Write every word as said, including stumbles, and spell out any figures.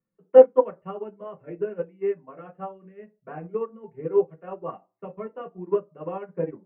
સત્તરસો અઠ્ઠાવન માં હૈદર અલીએ મરાઠાઓને બેંગ્લોરનો ઘેરો હટાવવા સફળતાપૂર્વક દબાણ કર્યું.